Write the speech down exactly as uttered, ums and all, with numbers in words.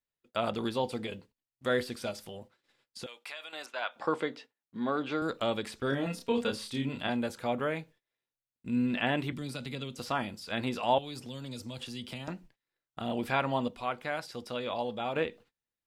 uh, the results are good. Very successful. So Kevin is that perfect merger of experience, both as student and as cadre. And he brings that together with the science. And he's always learning as much as he can. Uh, we've had him on the podcast. He'll tell you all about it.